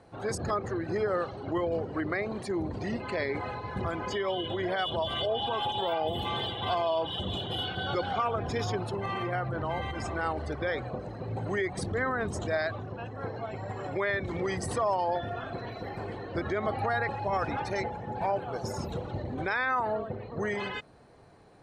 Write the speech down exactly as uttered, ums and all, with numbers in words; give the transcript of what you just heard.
This country here will remain to decay until we have an overthrow of the politicians who we have in office now today. We experienced that when we saw the Democratic Party take office. Now we